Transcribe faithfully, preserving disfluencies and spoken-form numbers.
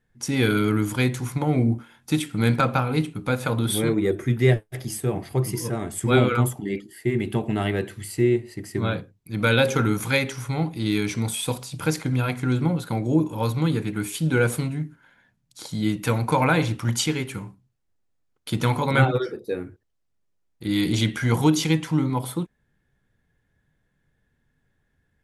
Tu sais, euh, le vrai étouffement où tu sais, tu peux même pas parler, tu peux pas faire de Ouais, où son. il y a plus d'air qui sort. Je crois que c'est ça, Oh, hein. Souvent, ouais, on pense voilà. qu'on est étouffé, mais tant qu'on arrive à tousser, c'est que c'est bon. Ouais. Et bah là, tu vois, le vrai étouffement, et euh, je m'en suis sorti presque miraculeusement, parce qu'en gros, heureusement, il y avait le fil de la fondue qui était encore là et j'ai pu le tirer, tu vois, qui était encore dans ma Ah ouais, bouche. bah, t'as- Et, et j'ai pu retirer tout le morceau.